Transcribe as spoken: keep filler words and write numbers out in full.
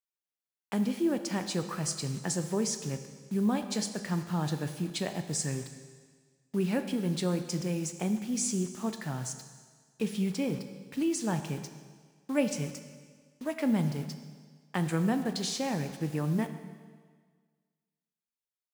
And if you attach your question as a voice clip, you might just become part of a future episode. We hope you enjoyed today's N P C podcast. If you did, please like it, rate it, recommend it, and remember to share it with your net.